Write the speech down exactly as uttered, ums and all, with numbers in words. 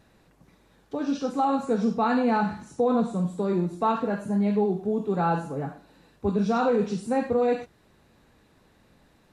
Požeško-slavonska županija s ponosom stoji uz Pakrac na njegovu putu razvoja, podržavajući sve projekte